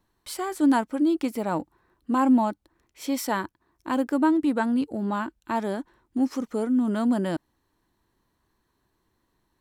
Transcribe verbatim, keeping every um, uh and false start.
फिसा जुनारफोरनि गेजेराव मार्मट, सेसा आरो गोबां बिबांनि अमा आरो मुफुरफोर नुनो मोनो।